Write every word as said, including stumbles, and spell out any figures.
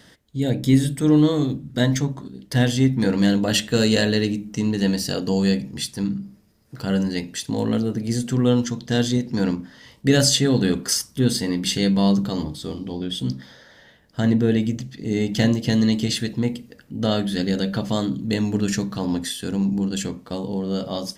Ya gezi turunu ben çok tercih etmiyorum. Yani başka yerlere gittiğimde de mesela Doğu'ya gitmiştim. Karadeniz'e gitmiştim. Oralarda da gezi turlarını çok tercih etmiyorum. Biraz şey oluyor, kısıtlıyor seni. Bir şeye bağlı kalmak zorunda oluyorsun. Hani böyle gidip e, kendi kendine keşfetmek daha güzel. Ya da kafan ben burada çok kalmak istiyorum. Burada çok kal, orada az.